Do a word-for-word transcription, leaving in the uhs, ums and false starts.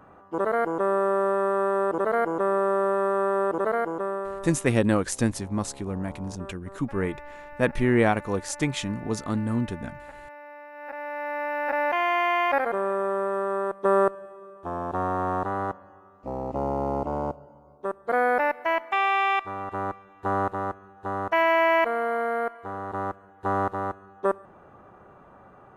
Since they had no extensive muscular mechanism to recuperate, that periodical extinction was unknown to them.